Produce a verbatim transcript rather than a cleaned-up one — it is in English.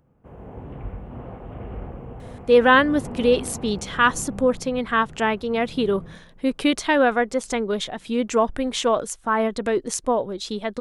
They ran with great speed, half supporting and half dragging our hero, who could however distinguish a few dropping shots fired about the spot which he had